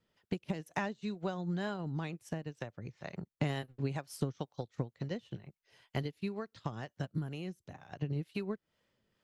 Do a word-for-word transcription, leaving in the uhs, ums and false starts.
Because as you well know, mindset is everything. And we have social cultural conditioning. And if you were taught that money is bad, and if you were